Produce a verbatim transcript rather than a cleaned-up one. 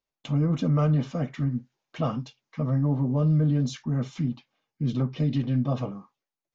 Toyota manufacturing plant, covering over one million square feet, is located in Buffalo.